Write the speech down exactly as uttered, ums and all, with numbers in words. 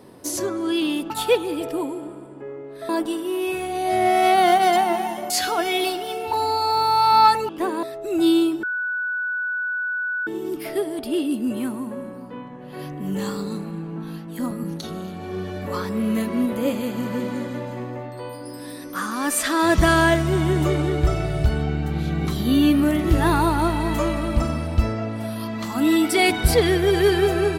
수익길도 하기에 설리먼다님 그리며 나 여기 왔는데 아사달님을 나 언제쯤